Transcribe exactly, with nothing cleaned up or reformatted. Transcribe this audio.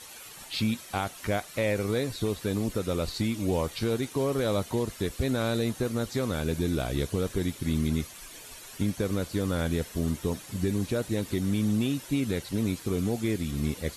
C H R, sostenuta dalla Sea-Watch, ricorre alla Corte Penale Internazionale dell'Aia, quella per i crimini internazionali appunto. Denunciati anche Minniti, l'ex ministro, e Mogherini, ex